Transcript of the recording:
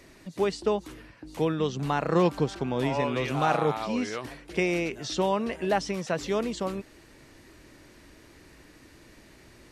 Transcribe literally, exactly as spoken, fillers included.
Puesto con los marrocos, como dicen, obvio, los marroquíes, obvio. Que son la sensación y son